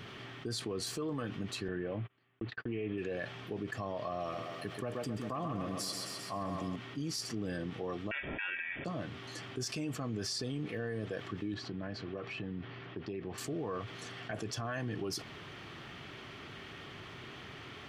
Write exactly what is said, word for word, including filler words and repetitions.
This was filament material, which created a, what we call a erecting prominence on the east limb or left sun. This came from the same area that produced a nice eruption the day before. At the time, it was